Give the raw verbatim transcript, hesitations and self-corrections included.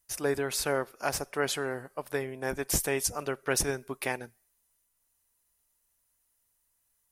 Slater served as a treasurer of the United States under President Buchanan.